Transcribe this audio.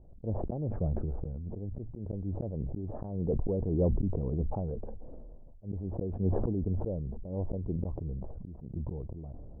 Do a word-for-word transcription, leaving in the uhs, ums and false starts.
But a Spanish writer affirmed that in fifteen twenty-seven he was hanged at Puerto Yelpico as a pirate, and this assertion is fully confirmed by authentic documents recently brought to light.